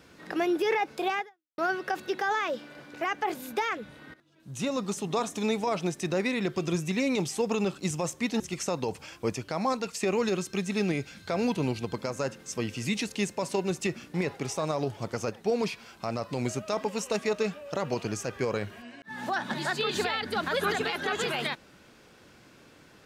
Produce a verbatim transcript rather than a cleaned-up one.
Командир отряда Новиков Николай. Рапорт сдан. Дело государственной важности доверили подразделениям, собранных из воспитаннических садов. В этих командах все роли распределены. Кому-то нужно показать свои физические способности, медперсоналу оказать помощь, а на одном из этапов эстафеты работали саперы. Вот, откручивай, Артем, быстро, откручивай.